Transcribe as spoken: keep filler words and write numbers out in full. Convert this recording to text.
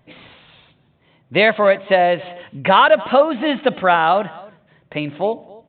Therefore it says, God opposes the proud, painful,